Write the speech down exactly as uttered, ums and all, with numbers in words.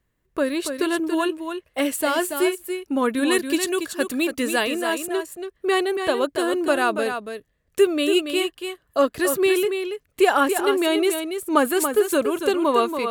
پرِش تُلن وول احساس ز ماڈیولر کچنک حطمی ڈیزائن آسہ نہٕ میانین توقعن برابر، تہٕ مےٚ ییٚہِ کٮ۪نٛہہ ٲخرس میلہِ تہِ آسہ نہٕ میٲنس مزس تہٕ ضروٗرتن موٲفِق۔